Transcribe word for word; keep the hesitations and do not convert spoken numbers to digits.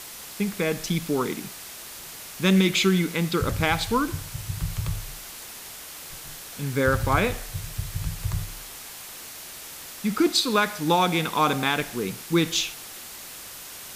ThinkPad T four eighty. Then make sure you enter a password and verify it. You could select Login Automatically, which